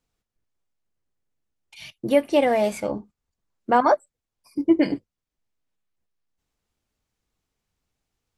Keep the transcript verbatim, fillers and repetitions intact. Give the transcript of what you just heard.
Yo quiero eso. ¿Vamos?